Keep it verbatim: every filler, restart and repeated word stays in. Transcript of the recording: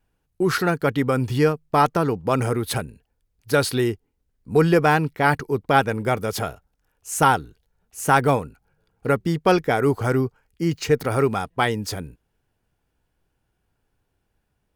उष्णकटिबन्धीय पातलो वनहरू छन् जसले मूल्यवान काठ उत्पादन गर्दछ, साल, सागौन र पिपलका रुखहरू यी क्षेत्रहरूमा पाइन्छन्।